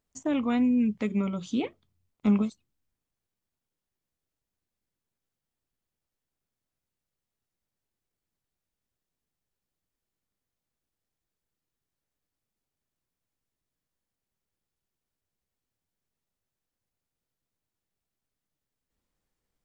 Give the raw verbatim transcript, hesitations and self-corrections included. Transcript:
¿Es algo en tecnología? ¿Algo así?